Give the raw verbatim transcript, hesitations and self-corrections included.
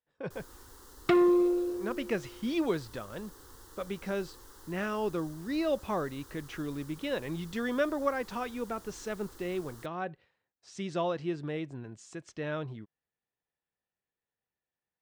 Not because he was done, but because now the real party could truly begin. And you do remember what I taught you about the seventh day when God sees all that he has made and then sits down, he